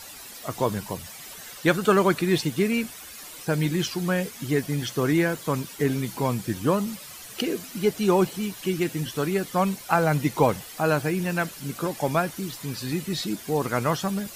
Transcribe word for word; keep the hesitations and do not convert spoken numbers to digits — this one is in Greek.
Ακόμη, ακόμη. Γι' αυτό το λόγο, κυρίες και κύριοι, θα μιλήσουμε για την ιστορία των ελληνικών τυριών και γιατί όχι και για την ιστορία των αλλαντικών. Αλλά θα είναι ένα μικρό κομμάτι στην συζήτηση που οργανώσαμε